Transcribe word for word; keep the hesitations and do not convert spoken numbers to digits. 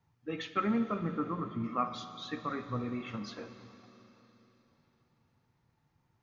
The experimental methodology lacks separate validation set.